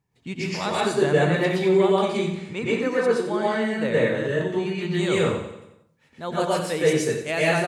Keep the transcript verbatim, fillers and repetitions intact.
You trusted them, and if you were lucky, maybe there was one in there that believed in you. Now let's face it, as